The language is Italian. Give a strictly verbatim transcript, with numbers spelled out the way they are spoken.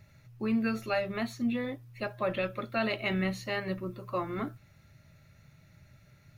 Windows Live Messenger si appoggia al portale M S N punto com